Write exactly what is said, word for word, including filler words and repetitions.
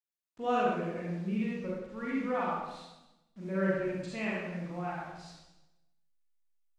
flood of it, and needed but three drops, and there had been ten in the glass.